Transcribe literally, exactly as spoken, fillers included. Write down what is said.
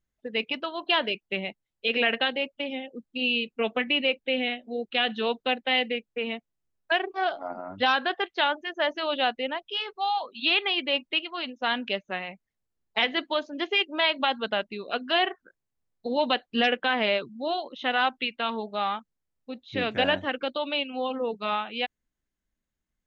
से देखे तो वो क्या देखते हैं, एक लड़का देखते हैं, उसकी प्रॉपर्टी देखते हैं, वो क्या जॉब करता है देखते हैं। पर हाँ ज्यादातर चांसेस ऐसे हो जाते हैं ना कि वो ये नहीं देखते कि वो इंसान कैसा है एज ए पर्सन। जैसे एक मैं एक बात बताती हूँ, अगर वो बत, लड़का है, वो शराब पीता होगा, कुछ ठीक है। गलत हरकतों में इन्वॉल्व होगा, या